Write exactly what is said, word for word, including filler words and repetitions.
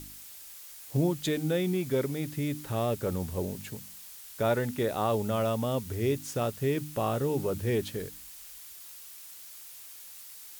હું ચેન્નઈની ગરમીથી થાક અનુભવું છું કારણ કે આ ઉનાળામાં ભેજ સાથે પારો વધે છે.